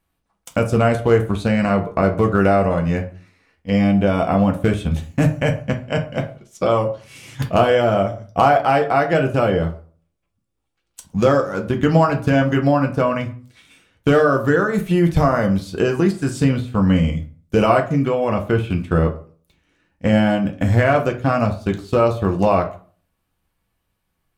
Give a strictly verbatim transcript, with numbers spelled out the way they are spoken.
That's a nice way for saying I, I boogered out on you, and uh, I went fishing. so I, uh, I I I got to tell you, there. The, good morning, Tim. Good morning, Tony. There are very few times, at least it seems for me, that I can go on a fishing trip and have the kind of success or luck